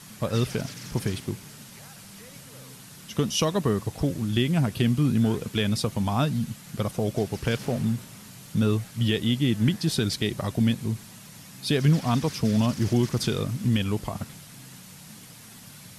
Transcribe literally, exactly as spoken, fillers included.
og adfærd på Facebook. Skønt Zuckerberg og co. længe har kæmpet imod at blande sig for meget i, hvad der foregår på platformen, med "vi er ikke et medieselskab"-argumentet, ser vi nu andre toner i hovedkvarteret i Menlo Park.